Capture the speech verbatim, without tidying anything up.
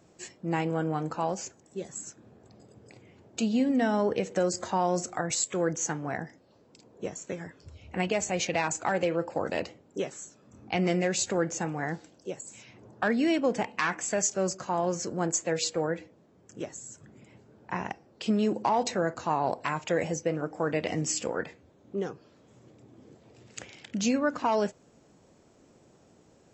nine one one calls? Yes. Do you know if those calls are stored somewhere? Yes, they are. And I guess I should ask, are they recorded? Yes. And then they're stored somewhere? Yes. Are you able to access those calls once they're stored? Yes. Uh, can you alter a call after it has been recorded and stored? No. Do you recall if